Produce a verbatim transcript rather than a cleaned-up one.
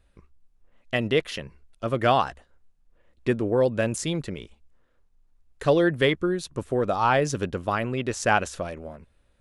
and diction of a god did the world then seem to me, colored vapors before the eyes of a divinely dissatisfied one.